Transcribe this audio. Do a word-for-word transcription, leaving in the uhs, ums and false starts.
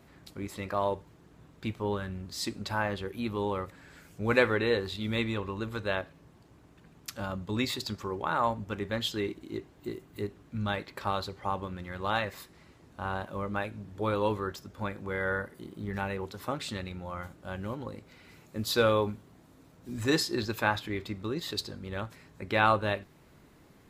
where you think all people in suit and ties are evil or whatever it is. You may be able to live with that uh, belief system for a while, but eventually it, it, it might cause a problem in your life, uh, or it might boil over to the point where you're not able to function anymore uh, normally. And so this is the Faster E F T belief system. You know, a gal that